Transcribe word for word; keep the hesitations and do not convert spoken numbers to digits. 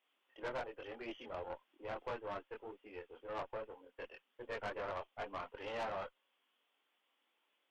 ဒီဘက်ကလည်းသတင်းပေးရှိမှာပေါ့။ညာခွဲဆိုတာစစ်ဖို့ရှိတယ်ဆိုကျွန်တော်ကခွဲဆုံးနဲ့ဆက်တယ်။စစ်တဲ့အခါကျတော့အဲ့မှာသတင်းရတော့